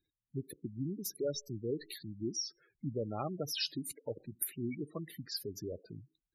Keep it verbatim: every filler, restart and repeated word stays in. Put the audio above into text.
Mit Beginn des Ersten Weltkrieges übernahm das Stift auch die Pflege von Kriegsversehrten.